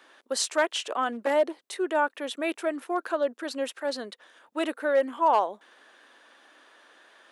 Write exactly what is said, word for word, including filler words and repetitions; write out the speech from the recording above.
Was stretched on bed, two doctors, matron, four colored prisoners present, Whitaker in hall.